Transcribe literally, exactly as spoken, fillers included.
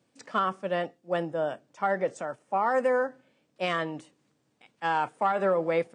confident when the targets are farther and uh, farther away from